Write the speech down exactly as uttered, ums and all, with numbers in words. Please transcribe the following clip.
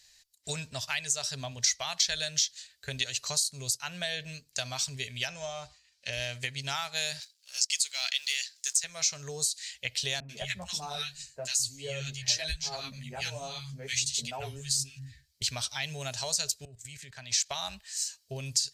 Und noch eine Sache, Mammut-Spar-Challenge, könnt ihr euch kostenlos anmelden. Da machen wir im Januar äh, Webinare. Es geht sogar Ende Dezember schon los. Erklären die App nochmal, dass wir die Challenge haben. Im Januar möchte ich genau wissen, ich mache einen Monat Haushaltsbuch, wie viel kann ich sparen? Und